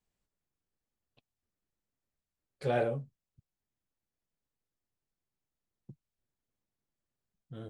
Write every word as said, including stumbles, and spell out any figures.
Claro. Mm.